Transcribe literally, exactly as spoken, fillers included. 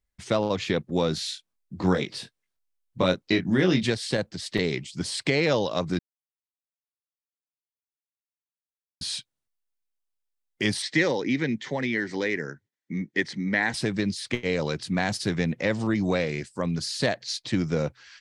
fellowship was great, but it really just set the stage. The scale of the is still, even twenty years later, it's massive in scale. It's massive in every way, from the sets to the